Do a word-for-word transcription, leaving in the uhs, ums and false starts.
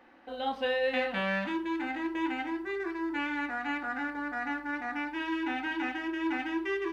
Lancé.